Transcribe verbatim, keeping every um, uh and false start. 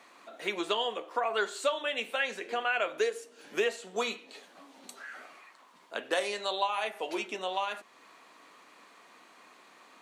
He was on the cross. There's so many things that come out of this, this week. A day in the life, a week in the life.